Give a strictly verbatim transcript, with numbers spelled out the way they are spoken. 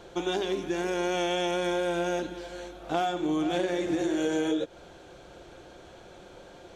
منيدل أمنيدل